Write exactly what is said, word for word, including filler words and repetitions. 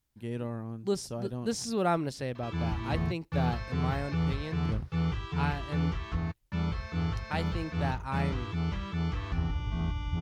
gaydar on. Listen, so I don't this is what I'm gonna say about that. I think that, in my own opinion, yeah. I and I think that I'm